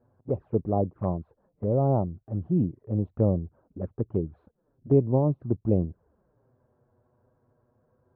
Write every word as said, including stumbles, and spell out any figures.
"Yes," replied Franz, "here I am," and he, in his turn, left the caves. They advanced to the plain.